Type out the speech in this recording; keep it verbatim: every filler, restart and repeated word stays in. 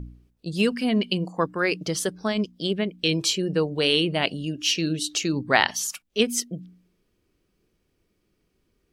You can incorporate discipline even into the way that you choose to rest. It's